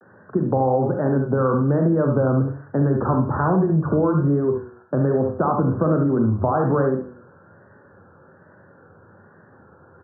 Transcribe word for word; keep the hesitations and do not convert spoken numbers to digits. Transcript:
basketballs, and there are many of them, and they come pounding towards you, and they will stop in front of you and vibrate.